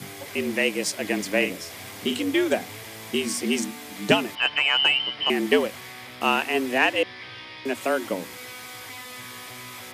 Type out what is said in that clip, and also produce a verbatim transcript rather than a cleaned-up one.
in Vegas against Vegas. He can do that. He's he's done it. He can do it. Uh, and that is a third goal.